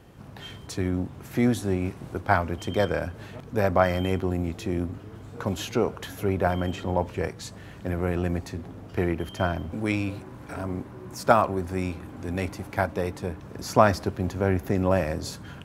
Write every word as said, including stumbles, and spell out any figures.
to fuse the, the powder together, thereby enabling you to construct three-dimensional objects in a very limited period of time. We um, start with the, the native C A D data sliced up into very thin layers,